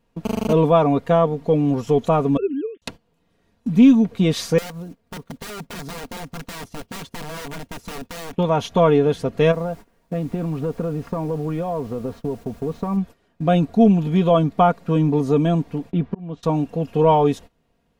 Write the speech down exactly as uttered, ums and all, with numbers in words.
a levaram a cabo com um resultado maravilhoso. Digo que excede porque tem o peso e a importância que esta reabilitação tem em toda a história desta terra, em termos da tradição laboriosa da sua população, bem como devido ao impacto, embelezamento e promoção cultural e